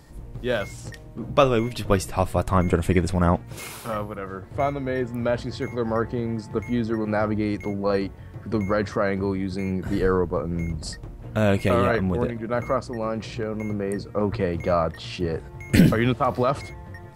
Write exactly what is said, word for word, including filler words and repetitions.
Yes. By the way, we've just wasted half of our time trying to figure this one out. Uh, whatever. Find the maze and matching circular markings. The fuser will navigate the light with the red triangle using the arrow buttons. Uh, okay, All yeah, right, I'm with warning, it. Do not cross the line shown on the maze. Okay, god, shit. Are you in the top left?